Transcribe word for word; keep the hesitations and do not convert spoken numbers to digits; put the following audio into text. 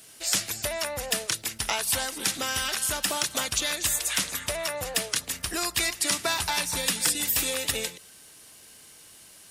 I swear with my hands above my chest. Look into my eyes, yeah, you see fear.